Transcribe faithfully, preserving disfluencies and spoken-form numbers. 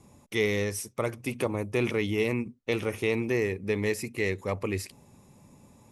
que es prácticamente el rehén, el rehén de, de Messi que juega por la izquierda.